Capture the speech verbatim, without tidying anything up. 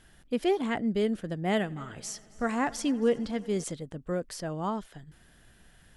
If it hadn't been for the meadow mice, perhaps he wouldn't have visited the brook so often.